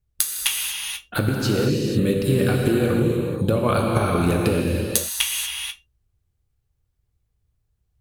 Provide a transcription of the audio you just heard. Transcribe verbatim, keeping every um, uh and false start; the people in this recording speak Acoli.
Abicel med iye abiro doko apar wiye adek.